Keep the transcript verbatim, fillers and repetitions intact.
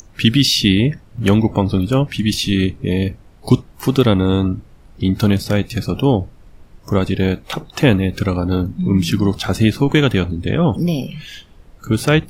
비비씨, 영국 방송이죠. 비비씨의 굿푸드라는 인터넷 사이트에서도 브라질의 탑 텐에 들어가는 음. 음식으로 자세히 소개가 되었는데요. 네. 그 사이트